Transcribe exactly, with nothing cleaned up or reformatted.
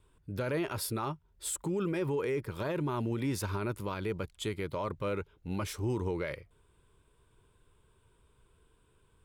دریں اثنا، اسکول میں وہ ایک غیر معمولی ذہانت والے بچے کے طور پر مشہور ہو گئے۔